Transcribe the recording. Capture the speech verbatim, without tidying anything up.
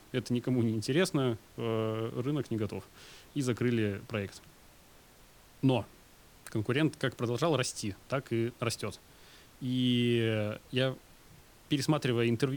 это никому не интересно, рынок не готов. И закрыли проект. Но конкурент как продолжал расти, так и растет. И я, пересматривая интервью,